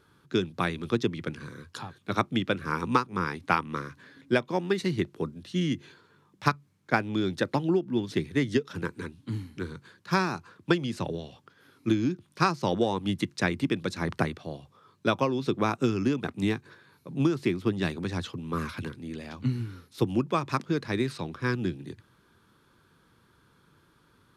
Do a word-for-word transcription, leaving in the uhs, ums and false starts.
เกินไปมันก็จะมีปัญหานะครับมีปัญหามากมายตามมาแล้วก็ไม่ใช่เหตุผลที่พรรคการเมืองจะต้องรวบรวมเสียงให้ได้เยอะขนาดนั้นนะฮะถ้าไม่มีสวหรือถ้าสวมีจิตใจที่เป็นประชาธิปไตยพอแล้วก็รู้สึกว่าเออเรื่องแบบนี้เมื่อเสียงส่วนใหญ่ของประชาชนมาขนาดนี้แล้วสมมุติว่าพรรคเพื่อไทยได้สองห้าหนึ่งเนี่ย